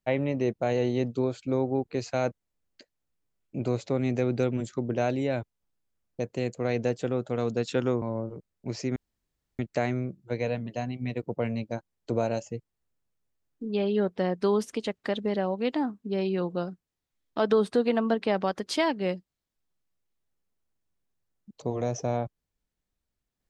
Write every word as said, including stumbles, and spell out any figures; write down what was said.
Time नहीं दे पाया, ये दोस्त लोगों के साथ। दोस्तों ने इधर उधर मुझको बुला लिया, कहते हैं थोड़ा इधर चलो थोड़ा उधर चलो, और उसी में टाइम वगैरह मिला नहीं मेरे को पढ़ने का दोबारा से। यही होता है, दोस्त के चक्कर में रहोगे ना, यही होगा। और दोस्तों के नंबर क्या बहुत अच्छे आ गए? थोड़ा सा।